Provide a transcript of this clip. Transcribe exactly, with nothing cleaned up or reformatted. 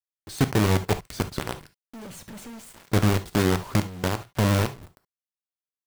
psykolog och sexolog. Yes, precis. Där du också skydda henne.